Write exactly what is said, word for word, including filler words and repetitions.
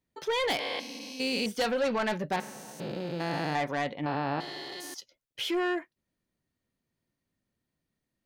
Planet. He's definitely one of the best I've read in a pure